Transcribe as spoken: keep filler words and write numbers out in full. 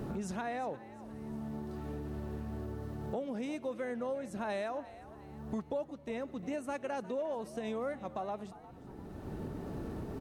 Israel. Omri governou Israel por pouco tempo, desagradou ao Senhor, a palavra de